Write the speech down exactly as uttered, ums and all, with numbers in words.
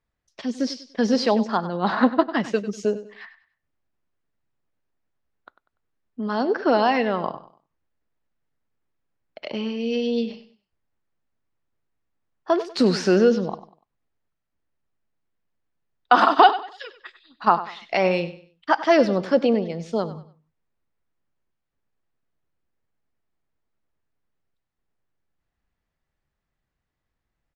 它是它是凶残的吗？还是不是？蛮可爱的哦。诶，它的主食是什么？好，诶，它它有什么特定的颜色吗？